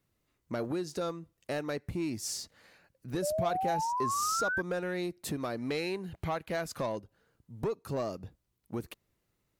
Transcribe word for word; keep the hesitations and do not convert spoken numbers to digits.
my wisdom, and my peace. This podcast is supplementary to my main podcast called Book Club with